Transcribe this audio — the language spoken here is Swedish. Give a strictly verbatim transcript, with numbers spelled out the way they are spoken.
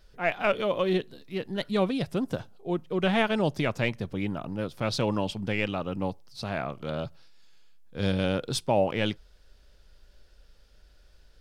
Jag, jag, jag, jag vet inte. Och, och det här är något jag tänkte på innan. För jag såg någon som delade något så här uh, uh, spar el.